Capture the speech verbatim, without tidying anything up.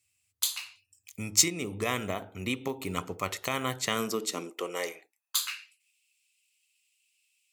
Nchini Uganda ndipo kinapopatikana chanzo cha mto Nile.